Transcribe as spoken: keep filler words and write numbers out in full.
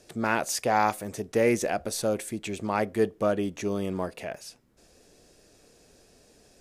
Matt Scaff, and today's episode features my good buddy Julian Marquez.